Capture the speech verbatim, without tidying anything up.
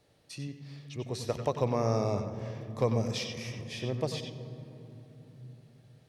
Si je me considère pas comme un, comme un, je, je- je sais même pas si